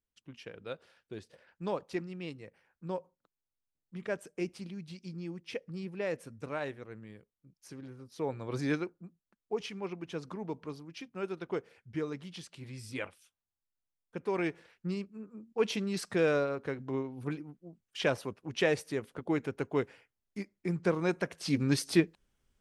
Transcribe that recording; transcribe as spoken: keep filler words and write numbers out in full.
исключаю, да, то есть, но, тем не менее, но, мне кажется, эти люди и не, уча... не являются драйверами цивилизационного развития. Это очень, может быть, сейчас грубо прозвучит, но это такой биологический резерв, который не, очень низко, как бы, в, сейчас вот участие в какой-то такой интернет-активности,